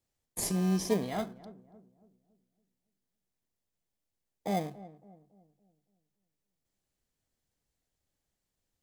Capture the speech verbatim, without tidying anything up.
진심이야? 어.